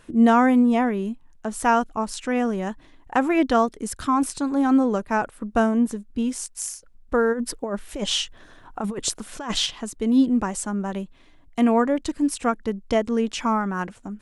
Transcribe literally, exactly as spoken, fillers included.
Ngarrindjeri of South Australia, every adult is constantly on the lookout for bones of beasts, birds, or fish of which the flesh has been eaten by somebody, in order to construct a deadly charm out of them.